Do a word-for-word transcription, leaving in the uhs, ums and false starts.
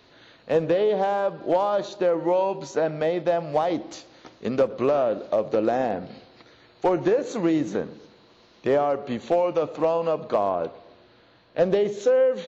And they have washed their robes and made them white in the blood of the Lamb. For this reason, they are before the throne of God, and they serve